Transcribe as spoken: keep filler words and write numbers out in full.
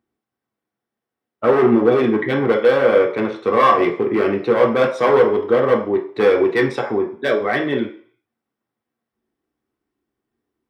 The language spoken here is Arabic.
أول موبايل بكاميرا ده كان اختراع يخ يعني تقعد بقى تصوّر وتجرّب وت وتمسح وت لأ ومع إن ال